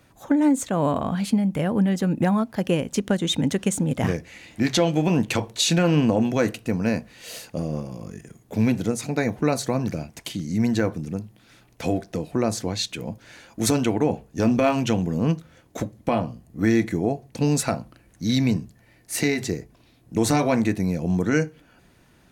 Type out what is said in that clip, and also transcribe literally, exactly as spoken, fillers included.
혼란스러워 하시는데요. 오늘 좀 명확하게 짚어주시면 좋겠습니다. 네, 일정 부분 겹치는 업무가 있기 때문에 어, 국민들은 상당히 혼란스러워합니다. 특히 이민자분들은 더욱더 혼란스러워하시죠. 우선적으로 연방정부는 국방, 외교, 통상, 이민, 세제, 노사관계 등의 업무를